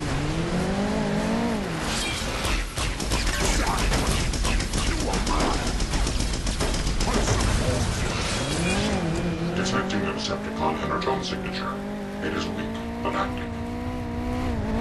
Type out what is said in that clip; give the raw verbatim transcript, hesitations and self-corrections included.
Detecting a Decepticon energon signature. It is weak, but active.